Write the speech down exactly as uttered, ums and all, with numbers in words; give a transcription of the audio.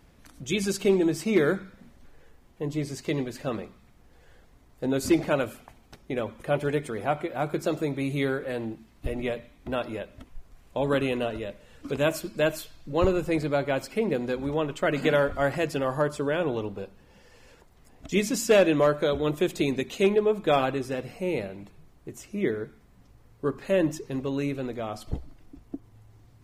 Jesus' kingdom is here, and Jesus' kingdom is coming. And those seem kind of, you know, contradictory. How could, how could something be here and, and yet not yet? Already and not yet. But that's that's one of the things about God's kingdom that we want to try to get our, our heads and our hearts around a little bit. Jesus said in Mark one fifteen, the kingdom of God is at hand. It's here. Repent and believe in the gospel.